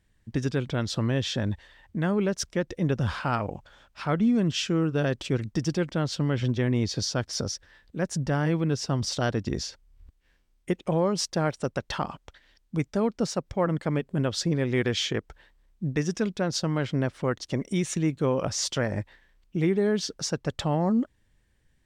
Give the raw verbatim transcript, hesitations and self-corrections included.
digital transformation. Now let's get into the how. How do you ensure that your digital transformation journey is a success? Let's dive into some strategies. It all starts at the top. Without the support and commitment of senior leadership, digital transformation efforts can easily go astray. Leaders set the tone